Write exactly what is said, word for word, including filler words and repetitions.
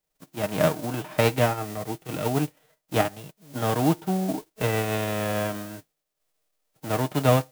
يعني اقول حاجه عن ناروتو الاول. يعني ناروتو ناروتو دوت